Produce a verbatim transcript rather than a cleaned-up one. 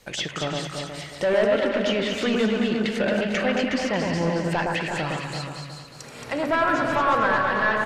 Structure costs. They're able to produce freedom meat for only twenty percent more than factory farms. And if I was a farmer and I